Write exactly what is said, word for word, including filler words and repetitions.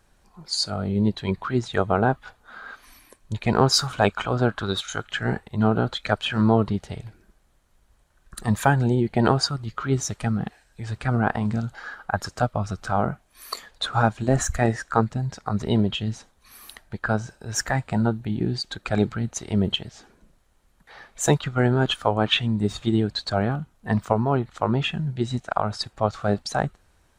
So you need to increase the overlap. You can also fly closer to the structure in order to capture more detail. And finally, you can also decrease the camera, the camera angle at the top of the tower to have less sky content on the images, because the sky cannot be used to calibrate the images. Thank you very much for watching this video tutorial, and for more information visit our support website